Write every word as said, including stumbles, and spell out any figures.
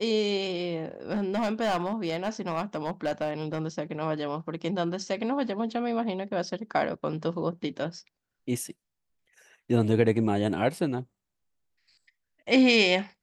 Y nos empedamos bien, así no gastamos plata en donde sea que nos vayamos, porque en donde sea que nos vayamos yo me imagino que va a ser caro con tus gustitos. Y sí. ¿Y dónde querés que me vayan? Arsenal. Y